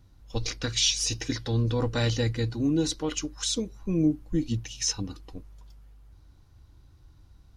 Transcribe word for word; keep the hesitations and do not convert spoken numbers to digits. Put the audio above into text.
Худалдагч сэтгэл дундуур байлаа гээд үүнээс болж үхсэн хүн үгүй гэдгийг санагдав.